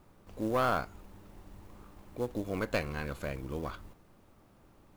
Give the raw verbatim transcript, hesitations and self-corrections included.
กูว่ากูว่ากูคงไม่แต่งงานกับแฟนกูแล้วว่ะ